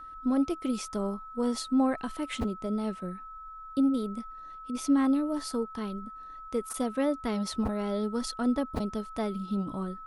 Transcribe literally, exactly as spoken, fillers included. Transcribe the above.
Monte Cristo was more affectionate than ever. Indeed, his manner was so kind that several times Morel was on the point of telling him all.